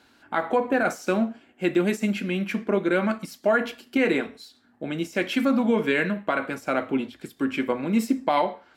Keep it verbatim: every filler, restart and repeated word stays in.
A cooperação redeu recentemente o programa Esporte que Queremos, uma iniciativa do governo para pensar a política esportiva municipal